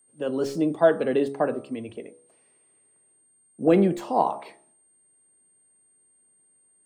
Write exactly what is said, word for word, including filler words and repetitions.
the listening part, but it is part of the communicating. When you talk,